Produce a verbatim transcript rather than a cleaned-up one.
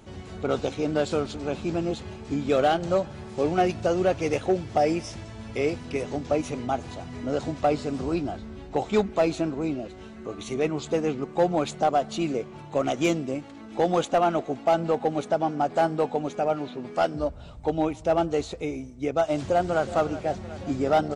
protegiendo a esos regímenes y llorando por una dictadura que dejó un país, eh, que dejó un país en marcha, no dejó un país en ruinas, cogió un país en ruinas, porque si ven ustedes cómo estaba Chile con Allende, cómo estaban ocupando, cómo estaban matando, cómo estaban usurpando, cómo estaban des, eh, lleva, entrando a las fábricas y llevando